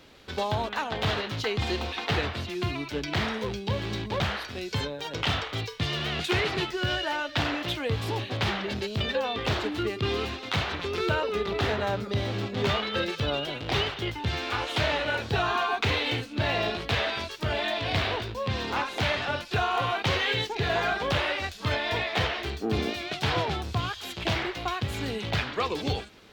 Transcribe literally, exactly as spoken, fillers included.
ball, I'll run and chase it, bet you the newspaper. Treat me good, I'll do you tricks. Treat me mean, I'll catch a fit. Love it when I'm in your favor. I said a dog is man's best friend. I said a dog is girl's best friend. Oh, fox can be foxy. Brother Wolf,